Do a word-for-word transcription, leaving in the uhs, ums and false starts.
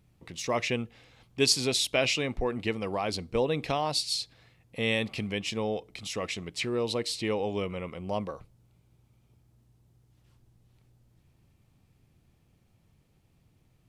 construction. This is especially important given the rise in building costs and conventional construction materials like steel, aluminum, and lumber.